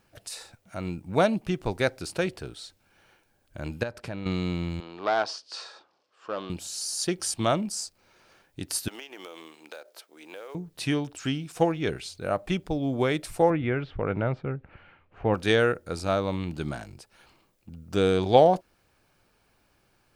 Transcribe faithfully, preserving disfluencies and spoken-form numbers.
And when people get the status, and that can last from six months, it's the minimum that we know, till three, four years. There are people who wait four years for an answer for their asylum demand. The law